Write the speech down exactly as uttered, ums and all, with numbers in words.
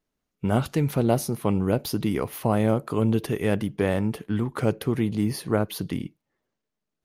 Nach dem Verlassen von Rhapsody of Fire gründete er die Band Luca Turilli's Rhapsody.